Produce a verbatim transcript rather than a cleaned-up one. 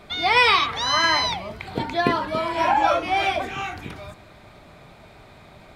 Yeah! Alright. Good job, Logan.